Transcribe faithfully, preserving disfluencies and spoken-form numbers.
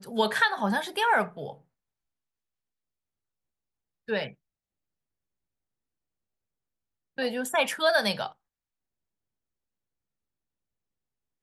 我看的好像是第二部。对对，就是赛车的那个。